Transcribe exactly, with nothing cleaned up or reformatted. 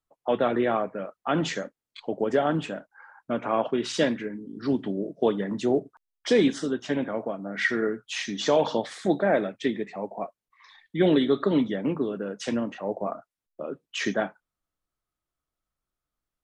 澳大利亚的安全或国家安全，那它会限制你入读或研究。这一次的签证条款呢，是取消和覆盖了这个条款，用了一个更严格的签证条款呃取代。